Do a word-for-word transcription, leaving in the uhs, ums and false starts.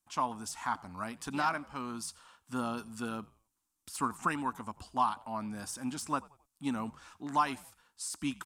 watch all of this happen, right? To yeah. not impose the the sort of framework of a plot on this and just let, you know, life speak